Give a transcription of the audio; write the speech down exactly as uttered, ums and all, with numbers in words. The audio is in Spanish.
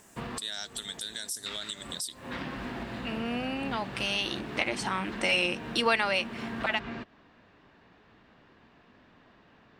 que actualmente le han sacado anime y así. Mm, ok, interesante. Y bueno, ve, para